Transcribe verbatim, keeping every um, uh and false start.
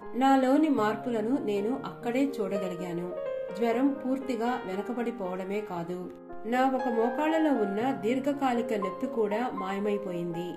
నాలోని మార్పులను నేను అక్కడే చూడగలిగాను. జ్వరం పూర్తిగా వెనకబడిపోవడమే కాదు, నా ఒక మోకాళ్లలో ఉన్న దీర్ఘకాలిక నొప్పి కూడా మాయమైపోయింది.